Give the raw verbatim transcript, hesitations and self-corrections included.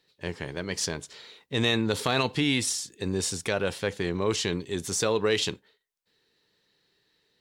Okay, that makes sense. And then the final piece, and this has got to affect the emotion, is the celebration.